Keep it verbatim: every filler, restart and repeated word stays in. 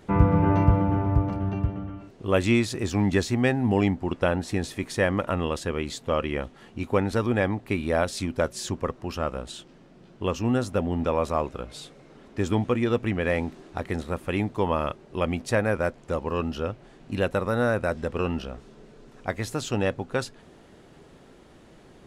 L'Agís és un jaciment molt important si ens fixem en la seva història i quan ens adonem que hi ha ciutats superposades, les unes damunt de les altres. Des d'un període primerenc a què ens referim com a la mitjana edat de bronze i la tardana edat de bronze. Aquestes són èpoques